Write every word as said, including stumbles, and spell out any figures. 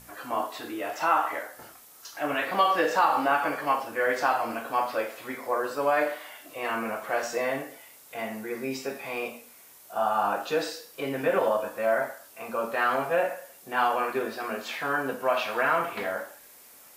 come up to the uh, top here. And when I come up to the top, I'm not going to come up to the very top. I'm going to come up to like three quarters of the way, and I'm going to press in and release the paint uh, just in the middle of it there and go down with it. Now what I'm going to do is I'm going to turn the brush around here